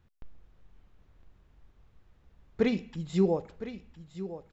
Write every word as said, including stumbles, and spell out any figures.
при идиот при идиот